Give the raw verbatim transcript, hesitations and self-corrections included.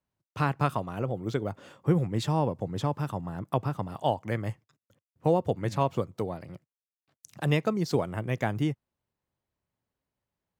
พาดผ้าขาวม้าแล้วผมรู้สึกว่าเฮ้ยผมไม่ชอบแบบผมไม่ชอบผ้าขาวม้าเอาผ้าขาวม้าออกได้ไหมเพราะว่าผมไม่ชอบส่วนตัวอะไรเงี้ยอันนี้ก็มีส่วนนะในการที่